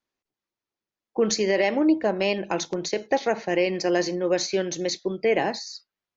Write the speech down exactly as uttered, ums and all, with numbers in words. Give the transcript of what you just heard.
Considerem únicament els conceptes referents a les innovacions més punteres?